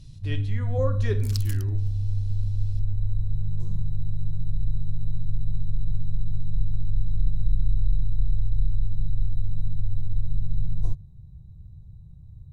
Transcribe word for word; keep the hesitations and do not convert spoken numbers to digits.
Did you or didn't you?